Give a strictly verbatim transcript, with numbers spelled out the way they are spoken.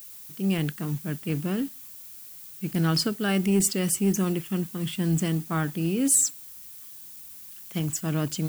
and comfortable. You can also apply these dresses on different functions and parties. Thanks for watching.